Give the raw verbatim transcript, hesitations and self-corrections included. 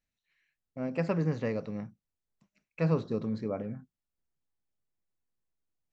अ, कैसा बिजनेस रहेगा तुम्हें? क्या सोचते हो तुम इसके बारे में?